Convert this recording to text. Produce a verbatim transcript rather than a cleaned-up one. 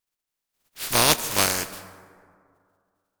Schwarzwald